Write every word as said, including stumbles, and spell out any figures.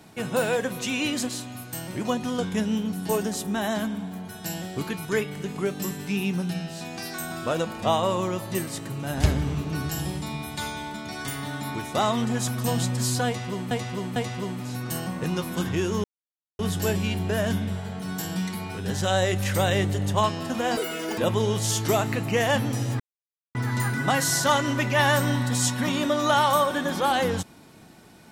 We heard of Jesus, we went looking for this man who could break the grip of demons by the power of his command. We found his close disciples in the foothills where he'd been. But as I tried to talk to them, the devil struck again. My son began to scream aloud and his eyes